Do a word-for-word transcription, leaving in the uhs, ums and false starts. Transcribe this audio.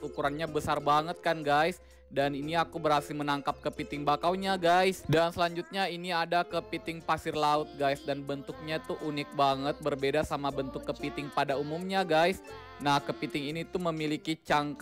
ukurannya besar banget kan guys. Dan ini aku berhasil menangkap kepiting bakaunya guys. Dan selanjutnya ini ada kepiting pasir laut guys. Dan bentuknya tuh unik banget, berbeda sama bentuk kepiting pada umumnya guys. Nah kepiting ini tuh memiliki cangkang